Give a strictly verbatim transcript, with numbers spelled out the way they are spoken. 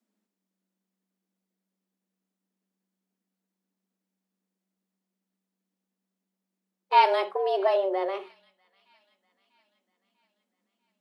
É, não é comigo ainda, né?